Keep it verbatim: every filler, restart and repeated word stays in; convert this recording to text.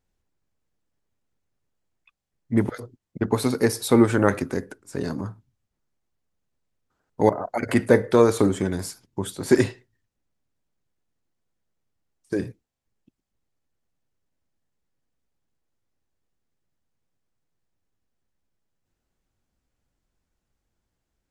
Mi puesto, mi puesto es Solution Architect, se llama. O arquitecto de soluciones, justo, sí. Sí.